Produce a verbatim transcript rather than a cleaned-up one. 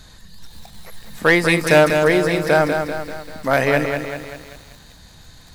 Freezing temp, freezing temp. Right here.